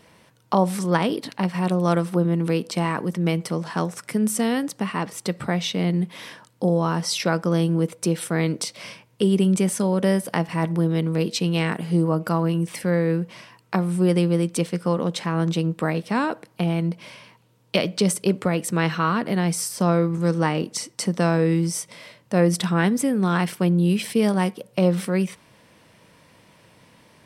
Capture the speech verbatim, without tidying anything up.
Of late, I've had a lot of women reach out with mental health concerns, perhaps depression or struggling with different eating disorders. I've had women reaching out who are going through a really, really difficult or challenging breakup, and it just, it breaks my heart. And I so relate to those, those times in life when you feel like everything